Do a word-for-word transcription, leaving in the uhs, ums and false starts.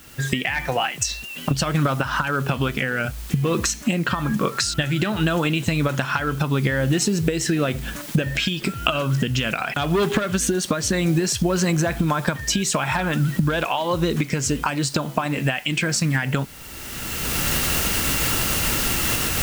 The Acolyte. I'm talking about the High Republic era books and comic books. Now, if you don't know anything about the High Republic era, this is basically like the peak of the Jedi. I will preface this by saying this wasn't exactly my cup of tea, so I haven't read all of it because it, I just don't find it that interesting. I don't